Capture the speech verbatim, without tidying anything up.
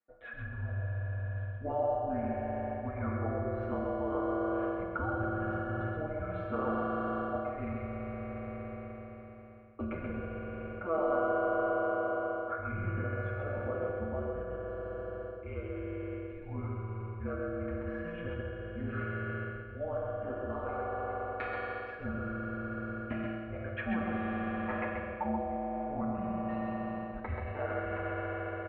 While we, we are all self-love, and God is for yourself, okay? Okay, God created us to have a life of abundance, and you were, you have to make a decision if you want that life to make a choice and go for it. You can have